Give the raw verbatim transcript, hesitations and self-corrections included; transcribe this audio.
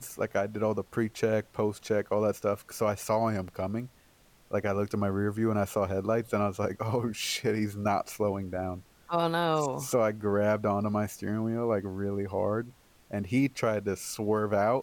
like I did all the pre-check, post-check, all that stuff. So I saw him coming. Like I looked at my rear view and I saw headlights and I was like, oh shit, he's not slowing down. Oh no. So I grabbed onto my steering wheel like really hard and he tried to swerve out